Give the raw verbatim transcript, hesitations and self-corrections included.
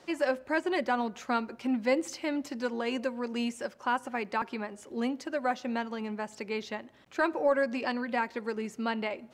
Of President Donald Trump convinced him to delay the release of classified documents linked to the Russian meddling investigation. Trump ordered the unredacted release Monday.